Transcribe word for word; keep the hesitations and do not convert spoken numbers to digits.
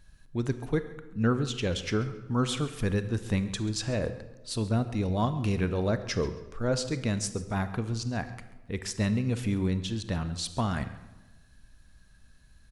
With a quick, nervous gesture, Mercer fitted the thing to his head, so that the elongated electrode pressed against the back of his neck, extending a few inches down his spine.